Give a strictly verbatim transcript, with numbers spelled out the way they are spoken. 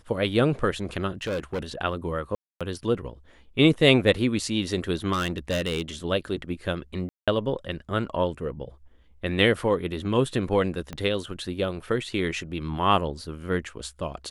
For a young person cannot judge what is allegorical, what is literal. Anything that he receives into his mind at that age is likely to become indelible and unalterable, and therefore it is most important that the tales which the young first hear should be models of virtuous thoughts.